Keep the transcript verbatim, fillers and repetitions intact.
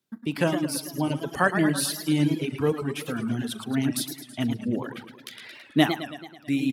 becomes one of the partners in a brokerage firm known as Grant and Ward. Now, the